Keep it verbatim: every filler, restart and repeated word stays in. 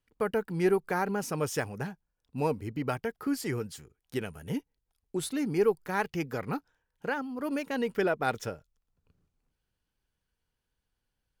पटक मेरो कारमा समस्या हुँदा म भिपीबाट खुसी हुन्छु किनभने उसले मेरो कार ठिक गर्न राम्रो मेकानिक फेला पार्छ।